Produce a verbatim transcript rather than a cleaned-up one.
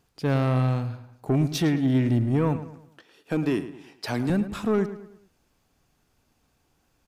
자, 공칠이일 님이요. 현디, 작년 팔월